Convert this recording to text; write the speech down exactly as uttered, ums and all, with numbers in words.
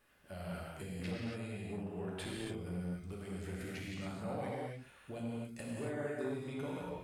uh, in Germany, World War Two, and living as refugees, not knowing when and where they would be going.